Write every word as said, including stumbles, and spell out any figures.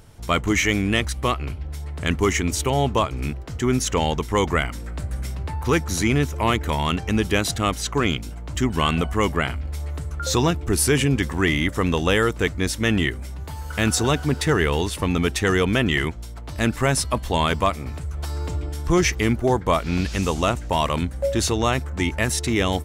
by pushing Next button and push Install button to install the program. Click Zenith icon in the desktop screen to run the program. Select Precision Degree from the Layer Thickness menu and select Materials from the Material menu and press Apply button. Push Import button in the left bottom to select the S T L